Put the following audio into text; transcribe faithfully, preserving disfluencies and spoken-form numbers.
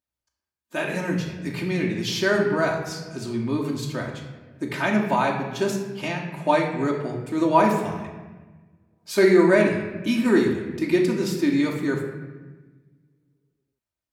That energy, the community, the shared breaths as we move and stretch, the kind of vibe that just can't quite ripple through the Wi-Fi. So you're ready, eager even, to get to the studio for your